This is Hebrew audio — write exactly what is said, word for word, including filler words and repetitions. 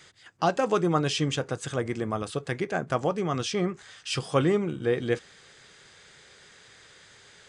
אל תעבוד עם אנשים שאתה צריך להגיד לי מה לעשות, תגיד, תעבוד עם אנשים שיכולים ל...